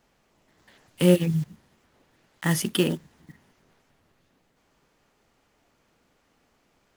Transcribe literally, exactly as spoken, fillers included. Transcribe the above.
Eh, así que